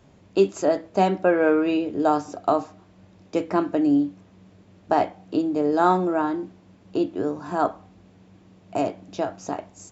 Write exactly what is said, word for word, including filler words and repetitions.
it's a temporary loss of the company, but in the long run it will help at job sites